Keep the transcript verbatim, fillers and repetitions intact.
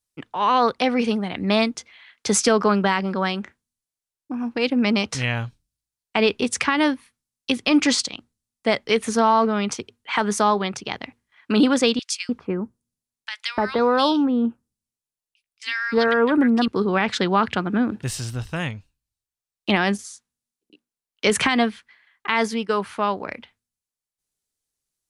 all everything that it meant to still going back and going, oh, wait a minute. Yeah. And it, it's kind of, it's interesting that it's all going to, how this all went together. I mean, he was eighty-two too, but there were, but there were only, only there are a limited number of people who actually walked on the moon. This is the thing. You know, it's, it's kind of, as we go forward,